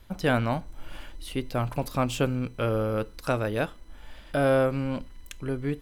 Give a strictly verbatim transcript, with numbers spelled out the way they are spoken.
vingt et un ans, suite à un contrat de jeune euh, travailleur. Euh, le but